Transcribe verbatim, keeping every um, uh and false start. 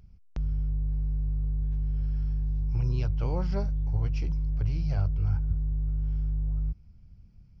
Мне тоже очень приятно.